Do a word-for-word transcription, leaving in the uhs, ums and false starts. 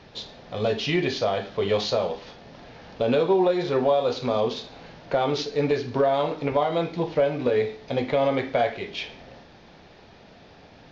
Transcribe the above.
and let you decide for yourself. Lenovo Laser Wireless Mouse comes in this brown, environmentally friendly and economic package.